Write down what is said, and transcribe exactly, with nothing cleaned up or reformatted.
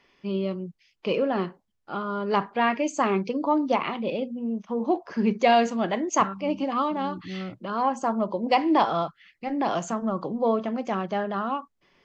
thì ừm, kiểu là ờ, lập ra cái sàn chứng khoán giả để thu hút người chơi, xong rồi đánh sập Ờ, cái cái đó đó. ừ, ừ. Đó xong rồi cũng gánh nợ, gánh nợ xong rồi cũng vô trong cái trò chơi đó.